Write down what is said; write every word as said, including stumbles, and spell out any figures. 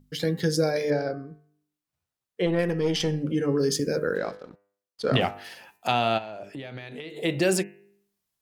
interesting because I, um, in animation, you don't really see that very often. So yeah, uh, yeah, man, it, it does